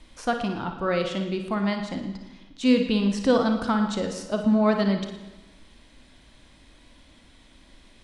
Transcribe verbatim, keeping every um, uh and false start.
sucking operation before mentioned, Jude being still unconscious of more than a